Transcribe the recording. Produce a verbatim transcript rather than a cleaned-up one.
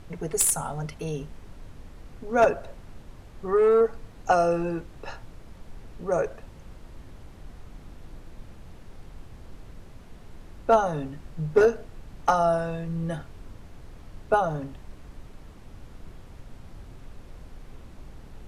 with a silent E. Rope. R-O-P. Rope. Bone. B-O-N. Bone.